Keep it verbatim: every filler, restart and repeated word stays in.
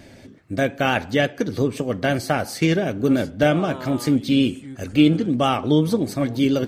Dakar Jakir Thopsok Dansa Sera Guna Dama Kangsinji Argendin Ba Lobzong Sanji Lag